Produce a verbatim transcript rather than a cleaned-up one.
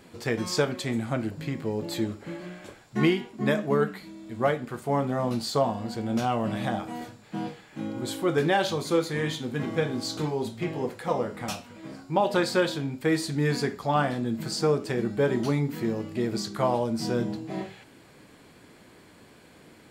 Facilitated seventeen hundred people to meet, network, write and perform their own songs in an hour and a half. It was for the National Association of Independent Schools People of Color Conference. Multi-session Face the Music client and facilitator Betty Wingfield gave us a call and said,